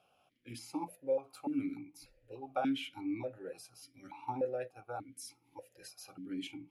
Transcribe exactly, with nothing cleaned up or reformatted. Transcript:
A softball tournament, bull bash and mud races were highlight events of this celebration.